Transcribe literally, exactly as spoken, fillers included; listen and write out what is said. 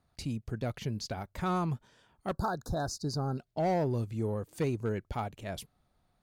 t productions dot com. Our podcast is on all of your favorite podcast